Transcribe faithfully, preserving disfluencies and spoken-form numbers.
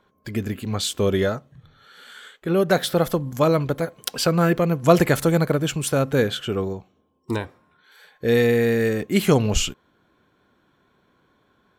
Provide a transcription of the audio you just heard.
την κεντρική μας ιστορία. Και λέω εντάξει, τώρα αυτό που βάλαμε πετά... σαν να είπανε βάλτε και αυτό για να κρατήσουμε τους θεατές, ξέρω εγώ. Ναι. Ε, είχε όμως